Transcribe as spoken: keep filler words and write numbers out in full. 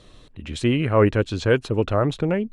Did you see how he touched his head several times tonight?